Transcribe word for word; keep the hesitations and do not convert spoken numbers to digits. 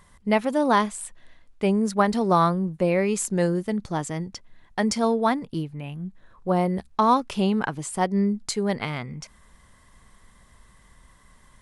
Nevertheless, things went along very smooth and pleasant until one evening when all came of a sudden to an end.